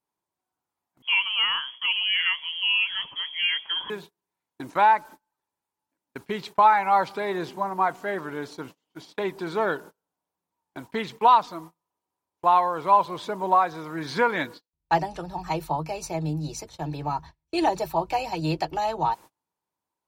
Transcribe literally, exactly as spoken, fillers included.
In fact, the peach pie in our state is one of my favorites. It's a state dessert. And peach blossom flower is also symbolizes resilience. 拜登總統喺火雞赦免儀式上面話，呢兩隻火雞係野特拉華。